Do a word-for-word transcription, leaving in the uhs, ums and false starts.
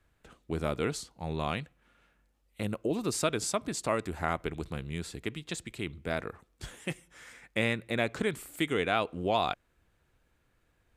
with others online. And all of a sudden, something started to happen with my music. It be, just became better. and and I couldn't figure it out why.